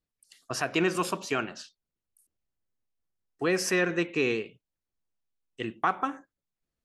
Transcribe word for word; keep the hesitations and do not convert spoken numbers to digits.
O sea, tienes dos opciones. Puede ser de que el Papa